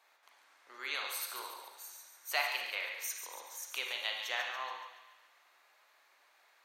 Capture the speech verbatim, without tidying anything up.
Real schools, secondary schools, given a general